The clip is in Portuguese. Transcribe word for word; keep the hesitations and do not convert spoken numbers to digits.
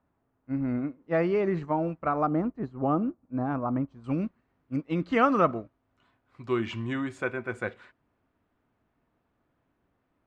Uhum. E aí eles vão pra Lamentis um, né? Lamentis um. Em, em que ano, Dabu? dois mil e setenta e sete.